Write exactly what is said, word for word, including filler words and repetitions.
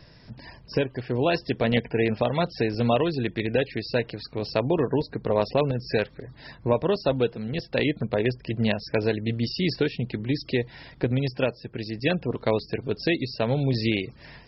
Церковь и власти, по некоторой информации, заморозили передачу Исаакиевского собора Русской Православной Церкви. Вопрос об этом не стоит на повестке дня, сказали би би си источники, близкие к администрации президента, в руководстве эр бэ цэ и в самом музее.